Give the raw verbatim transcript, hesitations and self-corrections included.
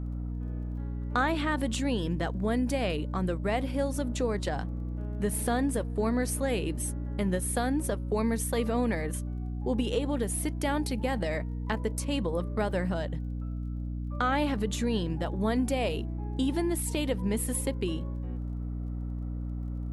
I have a dream that one day on the red hills of Georgia, the sons of former slaves and the sons of former slave owners will be able to sit down together at the table of brotherhood. I have a dream that one day, even the state of Mississippi